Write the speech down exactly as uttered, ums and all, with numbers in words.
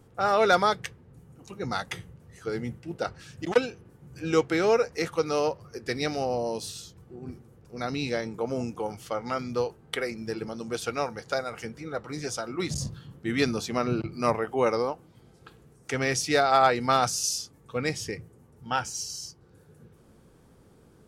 Ah, hola Mac. ¿Por qué Mac? Hijo de mi puta. Igual lo peor es cuando teníamos un, una amiga en común con Fernando Kreindl, le mando un beso enorme. Está en Argentina, en la provincia de San Luis, viviendo, si mal no recuerdo. Que me decía, ay, más, con ese, más.